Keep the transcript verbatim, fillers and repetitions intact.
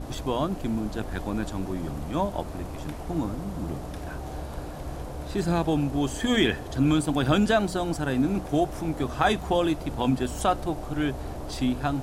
구십 원, 긴 문자 백 원의 정보 이용료, 어플리케이션 콩은 무료입니다. 시사본부 수요일 전문성과 현장성 살아있는 고품격 하이 퀄리티 범죄 수사 토크를 지향